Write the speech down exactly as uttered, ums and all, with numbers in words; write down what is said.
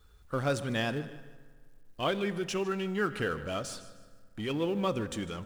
Her husband added, "I leave the children in your care, Bess. Be a little mother to them."